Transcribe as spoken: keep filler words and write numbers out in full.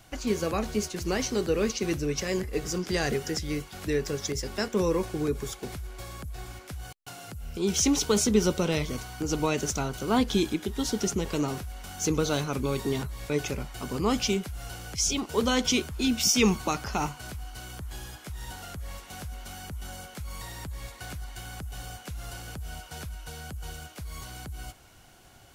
За вартістю значно дорожче від звичайних екземплярів тисяча дев'ятсот шістдесят п'ятого року випуску. І всім спасибі за перегляд. Не забувайте ставити лайки і підписуйтесь на канал. Всім бажаю гарного дня, вечора або ночі. Всім удачі і всім пока!